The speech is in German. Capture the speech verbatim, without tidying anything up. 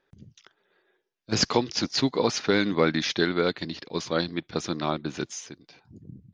Es kommt zu Zugausfällen, weil die Stellwerke nicht ausreichend mit Personal besetzt sind.